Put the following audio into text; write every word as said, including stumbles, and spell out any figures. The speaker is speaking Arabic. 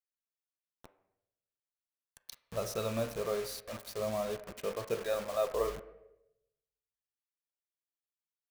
لا سلامات يا ريس، ألف سلام عليكم، إن شاء الله ترجع الملاعب قريب.